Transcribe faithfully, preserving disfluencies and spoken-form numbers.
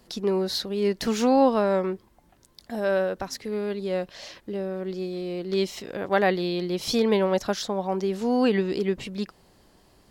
qui nous sourit toujours. Euh, Euh, parce que les, le, les, les, euh, voilà, les, les films et les longs métrages sont au rendez-vous et le, et le public